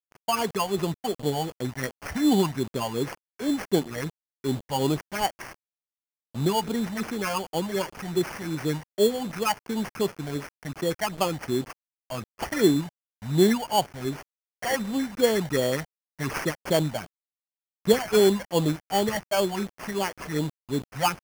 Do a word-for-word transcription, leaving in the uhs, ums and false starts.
five dollars on football and get two hundred dollars instantly in bonus bets. Nobody's missing out on the action this season. All DraftKings customers can take advantage of two new offers every game day for September. Get in on the N F L Week two action with DraftKings.